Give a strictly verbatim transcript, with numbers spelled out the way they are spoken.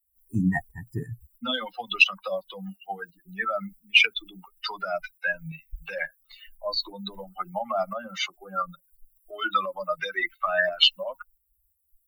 illethető. Nagyon fontosnak tartom, hogy nyilván mi se tudunk csodát tenni, de azt gondolom, hogy ma már nagyon sok olyan oldala van a derékfájásnak,